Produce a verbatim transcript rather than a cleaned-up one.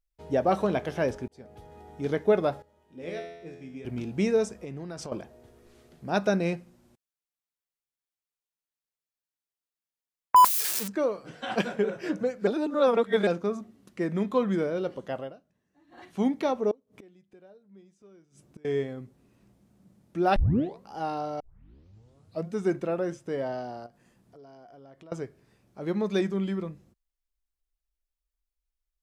y abajo en la caja de descripción. Y recuerda, leer es vivir mil vidas en una sola. ¡Mátane! Es como... me, me dan una bronca de las cosas que nunca olvidaré de la carrera. Fue un cabrón que literal me hizo este... plagio a... antes de entrar este, a, a, la, a la clase. Habíamos leído un libro.